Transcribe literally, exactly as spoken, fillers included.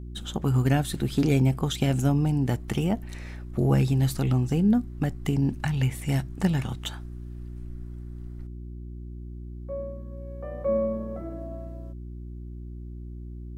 από ηχογράφηση του χίλια εννιακόσια εβδομήντα τρία που έγινε στο Λονδίνο με την Αλήθεια Ντελαρότσα.